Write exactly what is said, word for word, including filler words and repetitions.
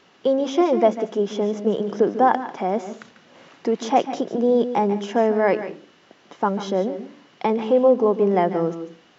Initial investigations may include blood tests to check kidney and thyroid function and hemoglobin levels.